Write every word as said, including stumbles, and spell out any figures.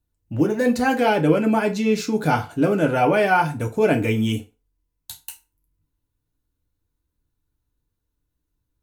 Buɗe ɗan taga da wani ma'ajiyar shuka launin rawaya da koren ganye.